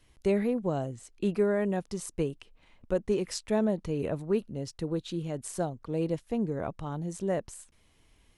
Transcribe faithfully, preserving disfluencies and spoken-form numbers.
There he was, eager enough to speak, but the extremity of weakness to which he had sunk laid a finger upon his lips.